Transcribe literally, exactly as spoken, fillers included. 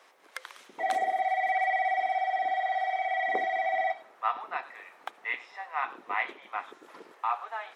まもなく列車が参ります。危ない